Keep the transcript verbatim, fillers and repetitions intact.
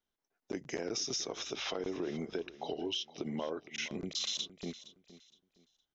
The gases of the firing that caused the Martians'